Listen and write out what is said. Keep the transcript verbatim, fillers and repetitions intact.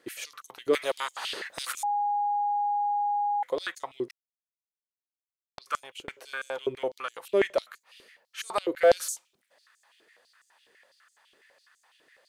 w środku tygodnia, bo kolejka mu zdanie przed rundą playoff. No i tak, środa U K S,